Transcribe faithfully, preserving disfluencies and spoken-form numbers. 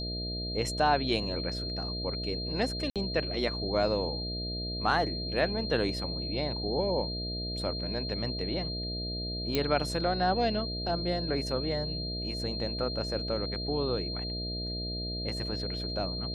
está bien el resultado, porque no es que el Inter haya jugado mal, realmente lo hizo muy bien, jugó sorprendentemente bien. Y el Barcelona, bueno, también lo hizo bien, hizo, intentó hacer todo lo que pudo y bueno, ese fue su resultado, ¿no?